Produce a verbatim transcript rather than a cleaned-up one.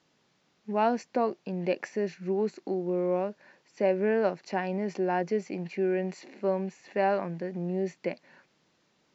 while stock indexes rose overall several of China's largest insurance firms fell on the news that